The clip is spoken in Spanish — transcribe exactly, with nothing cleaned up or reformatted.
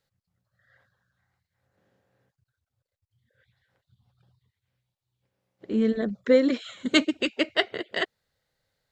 Y en la peli.